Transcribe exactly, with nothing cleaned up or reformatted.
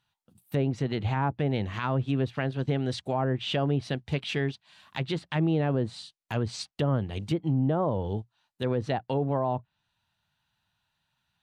things that had happened and how he was friends with him, the squatter, show me some pictures. I just, I mean, I was, I was stunned. I didn't know there was that overall